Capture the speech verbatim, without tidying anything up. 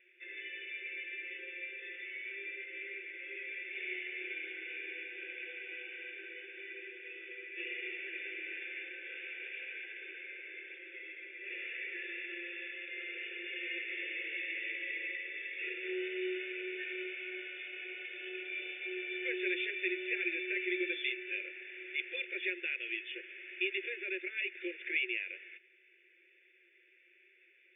Andanovic in difesa De Vrij con Skriniar.